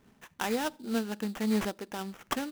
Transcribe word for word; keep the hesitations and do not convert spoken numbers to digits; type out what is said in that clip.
A ja na zakończenie zapytam, w czym